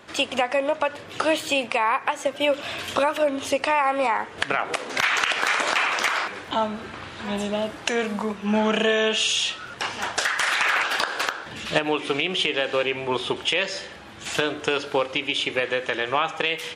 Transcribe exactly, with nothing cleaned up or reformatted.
Zic, dacă nu pot câștiga, o să fiu prof în școala mea. Bravo! Am venit la Târgu Mureș. Ne mulțumim și le dorim mult succes. Sunt sportivii și vedetele noastre.